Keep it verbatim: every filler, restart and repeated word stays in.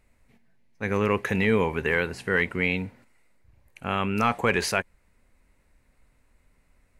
like a little canoe over there that's very green. Um, not quite a second.